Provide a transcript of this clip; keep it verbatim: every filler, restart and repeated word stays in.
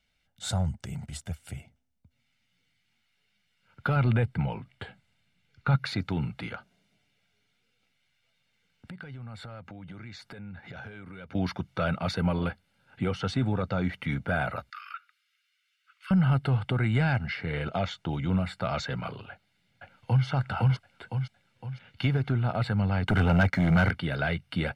soundteam piste fi. Carl Detmold. Kaksi tuntia. Pikajuna saapuu juristen ja höyryä puuskuttaen asemalle, jossa sivurata yhtyy päärataan. Vanha tohtori Järnscheel astuu junasta asemalle. On sata. On, on, on. Kivetyllä asemalaiturilla näkyy märkiä läikkiä